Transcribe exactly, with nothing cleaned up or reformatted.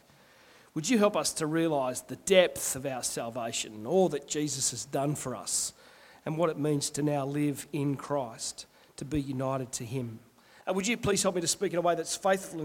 Would you help us to realise the depth of our salvation and all that Jesus has done for us and what it means to now live in Christ, to be united to him? And would you please help me to speak in a way that's faithful